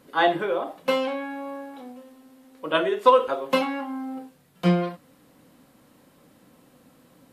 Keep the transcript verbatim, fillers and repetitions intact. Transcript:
einen höher und dann wieder zurück. Also